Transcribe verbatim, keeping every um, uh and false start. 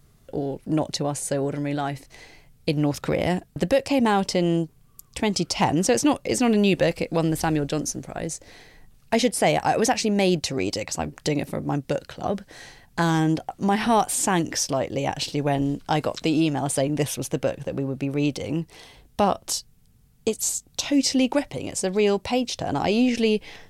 or Not to Us So Ordinary Life in North Korea. The book came out in twenty ten, so it's not it's not a new book. It won the Samuel Johnson Prize. I should say I was actually made to read it because I'm doing it for my book club. And my heart sank slightly, actually, when I got the email saying this was the book that we would be reading. But it's totally gripping. It's a real page turner. I usually